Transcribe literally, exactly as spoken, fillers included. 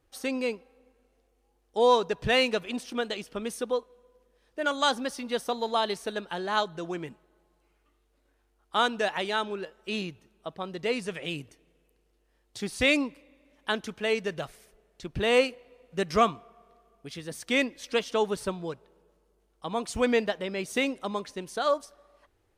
singing or the playing of instrument that is permissible, then Allah's Messenger sallallahu alaihi wasallam allowed the women on the Ayamul Eid, upon the days of Eid, to sing and to play the daf, to play the drum, which is a skin stretched over some wood. Amongst women that they may sing amongst themselves